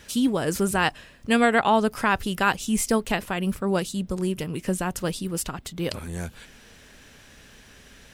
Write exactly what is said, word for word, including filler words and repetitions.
he was, was that no matter all the crap he got, he still kept fighting for what he believed in because that's what he was taught to do. Oh, yeah.